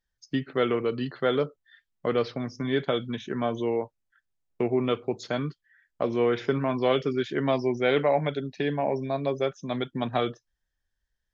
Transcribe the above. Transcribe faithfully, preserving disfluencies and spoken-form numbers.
die Quelle oder die Quelle. Aber das funktioniert halt nicht immer so, so hundert Prozent. Also ich finde, man sollte sich immer so selber auch mit dem Thema auseinandersetzen, damit man halt